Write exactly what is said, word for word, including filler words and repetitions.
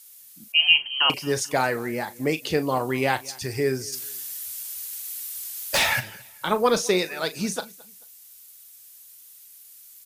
make this guy react, make Kinlaw react to his. I don't want to say it like he's not.